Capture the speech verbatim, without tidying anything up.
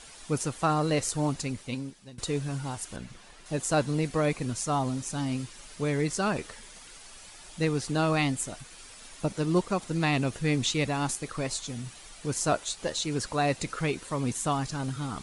was a far less haunting thing than to her husband, had suddenly broken a silence, saying, "Where is Oak?" There was no answer, but the look of the man of whom she had asked the question was such that she was glad to creep from his sight unharmed.